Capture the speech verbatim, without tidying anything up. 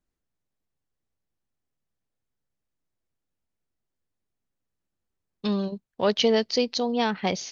嗯，我觉得最重要还是